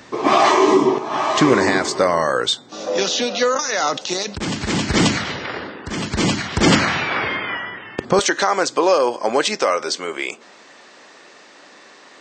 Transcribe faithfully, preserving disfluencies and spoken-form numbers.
Two and a half stars. You'll shoot your eye out, kid. Post your comments below on what you thought of this movie.